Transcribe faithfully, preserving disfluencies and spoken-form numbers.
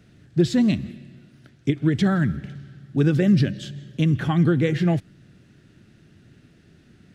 The singing, it returned with a vengeance in congregational